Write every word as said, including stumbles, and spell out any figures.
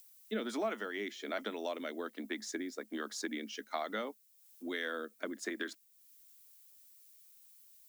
you know, there's a lot of variation. I've done a lot of my work in big cities like New York City and Chicago, where I would say there's